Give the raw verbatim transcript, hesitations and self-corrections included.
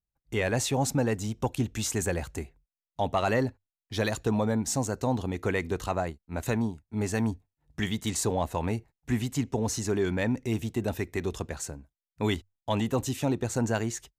et à l'assurance maladie pour qu'ils puissent les alerter. En parallèle, j'alerte moi-même sans attendre mes collègues de travail, ma famille, mes amis. Plus vite ils seront informés, plus vite ils pourront s'isoler eux-mêmes et éviter d'infecter d'autres personnes. Oui, en identifiant les personnes à risque,